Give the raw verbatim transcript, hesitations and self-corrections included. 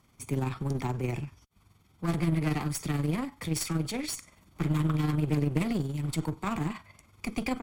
istilah muntaber. Warga negara Australia, Chris Rogers, pernah mengalami belly belly yang cukup parah ketika